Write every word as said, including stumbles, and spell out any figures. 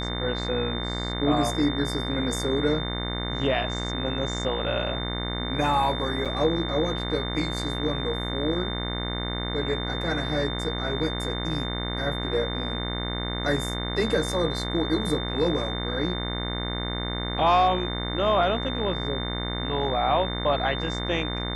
versus Golden um, State versus Minnesota. Yes, Minnesota. Nah, bro, yo, I was I watched the Pacers one before, but then I kind of had to. I went to eat after that one. I think I saw the score. It was a blowout, right? Um, no, I don't think it was a blowout, but I just think